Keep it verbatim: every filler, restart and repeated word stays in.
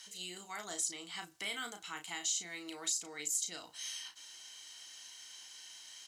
of you who are listening have been on the podcast sharing your stories too.